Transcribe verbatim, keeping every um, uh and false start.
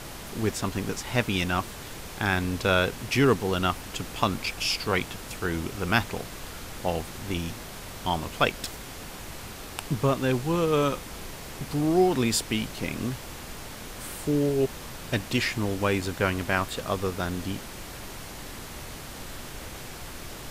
with something that's heavy enough and uh, durable enough to punch straight through the metal of the armour plate. But there were, broadly speaking, four additional ways of going about it other than the